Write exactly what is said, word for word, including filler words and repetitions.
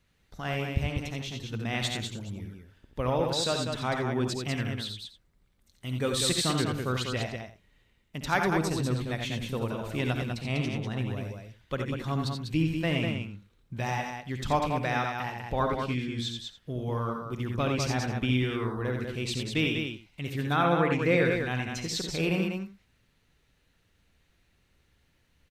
playing, paying attention to the Masters one year, but all of a sudden Tiger Woods enters and goes six under the first day. And Tiger Woods has no connection to Philadelphia, nothing tangible anyway, but it becomes the thing that you're talking about at barbecues or with your buddies having a beer or whatever the case may be. And if you're not already there, if you're not anticipating